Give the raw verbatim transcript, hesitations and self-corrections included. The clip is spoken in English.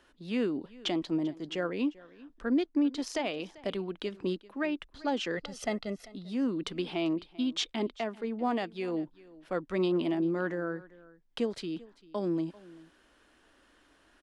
You, gentlemen of the jury, permit me to say that it would give me great pleasure to sentence you to be hanged, each and every one of you, for bringing in a murderer guilty only